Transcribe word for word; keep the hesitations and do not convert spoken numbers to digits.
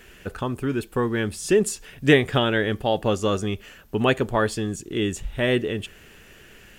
have come through this program since Dan Connor and Paul Posluszny, but Micah Parsons is head and